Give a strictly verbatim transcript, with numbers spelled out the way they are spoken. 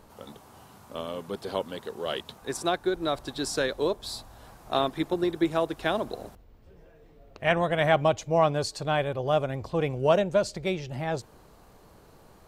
uh, but to help make it right. It's not good enough to just say, oops. Um, people need to be held accountable. And we're going to have much more on this tonight at eleven, including what investigation has